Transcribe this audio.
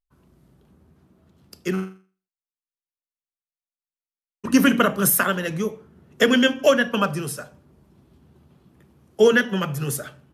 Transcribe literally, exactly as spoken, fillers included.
Et nous qui veulent pas prendre ça, et moi-même, honnêtement, je dis ça. Honnêtement, je dis ça.